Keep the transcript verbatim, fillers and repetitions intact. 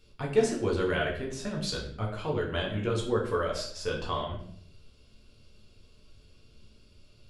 I guess it was Eradicate Sampson, a colored man who does work for us, said Tom.